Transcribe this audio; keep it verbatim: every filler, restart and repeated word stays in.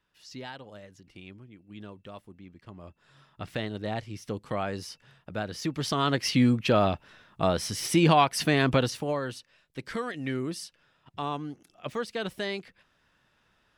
Seattle adds a team. We know Duff would be become a, a fan of that. He still cries about his Supersonics, huge uh, uh, Seahawks fan. But as far as the current news, um, I first got to thank